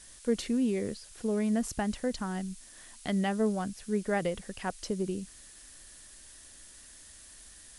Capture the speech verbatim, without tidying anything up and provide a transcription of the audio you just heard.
For two years, Florina spent her time and never once regretted her captivity.